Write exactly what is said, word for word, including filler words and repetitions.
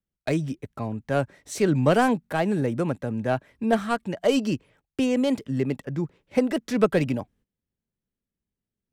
ꯑꯩꯒꯤ ꯑꯦꯀꯥꯎꯟꯠꯇ ꯁꯦꯜ ꯃꯔꯥꯡ ꯀꯥꯏꯅ ꯂꯩꯕ ꯃꯇꯝꯗ ꯅꯍꯥꯛꯅ ꯑꯩꯒꯤ ꯄꯦꯃꯦꯟꯠ ꯂꯤꯃꯤꯠ ꯑꯗꯨ ꯍꯦꯟꯒꯠꯇ꯭ꯔꯤꯕ ꯀꯔꯤꯒꯤꯅꯣ?